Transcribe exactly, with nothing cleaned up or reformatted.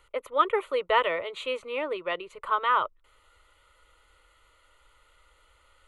It's wonderfully better and she's nearly ready to come out.